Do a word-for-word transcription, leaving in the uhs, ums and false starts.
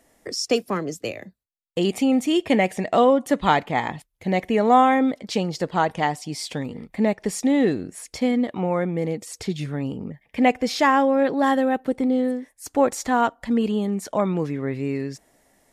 State Farm is there. A T and T connects an ode to podcasts. Connect the alarm, change the podcast you stream. Connect the snooze, ten more minutes to dream. Connect the shower, lather up with the news, sports talk, comedians, or movie reviews.